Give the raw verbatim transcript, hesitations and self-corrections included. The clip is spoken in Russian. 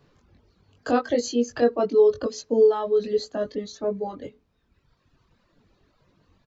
Как российская подлодка всплыла возле статуи Свободы?